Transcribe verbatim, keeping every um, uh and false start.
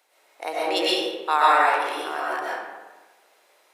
and me, R I P on them.